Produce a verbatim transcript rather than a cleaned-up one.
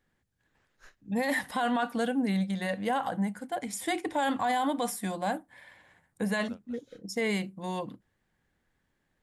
Ve parmaklarımla ilgili ya ne kadar e, sürekli parm ayağıma basıyorlar. Tabii. Özellikle şey bu